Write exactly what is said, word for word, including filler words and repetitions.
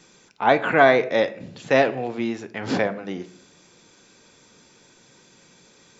I cry at sad movies and family.